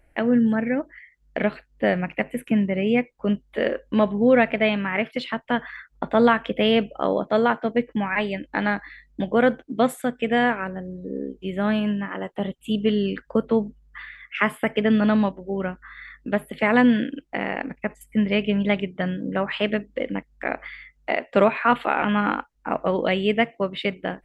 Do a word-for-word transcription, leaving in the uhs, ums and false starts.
اول مره رحت مكتبه اسكندريه كنت مبهوره كده، يعني ما عرفتش حتى اطلع كتاب او اطلع توبيك معين. انا مجرد بصه كده على الديزاين، على ترتيب الكتب، حاسه كده ان انا مبهوره. بس فعلا آه، مكتبه اسكندريه جميله جدا. لو حابب انك آه، تروحها فانا أ- اؤيدك وبشده.